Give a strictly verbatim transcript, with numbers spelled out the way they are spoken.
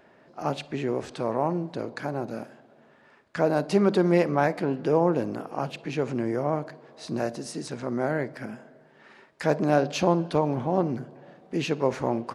Archbishop of Toronto, Canada. Cardinal Timothy Michael Dolan, Archbishop of New York, United States of America. Cardinal John Tong Hon, Bishop of Hong Kong.